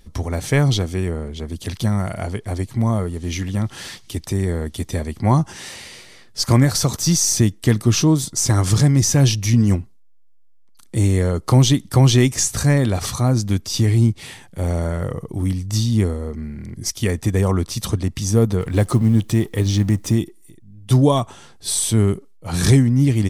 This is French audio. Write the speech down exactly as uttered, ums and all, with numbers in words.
Pour la faire, j'avais, euh, j'avais quelqu'un avec, avec moi, il y avait Julien qui était, euh, qui était avec moi. Ce qu'en est ressorti, c'est quelque chose, c'est un vrai message d'union. Et euh, quand j'ai quand j'ai extrait la phrase de Thierry euh, où il dit, euh, ce qui a été d'ailleurs le titre de l'épisode, la communauté L G B T doit se réunir, il